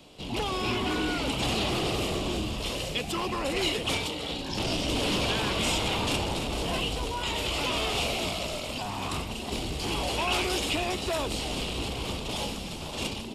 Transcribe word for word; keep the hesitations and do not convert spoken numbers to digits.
It's overheated! Armor can't us!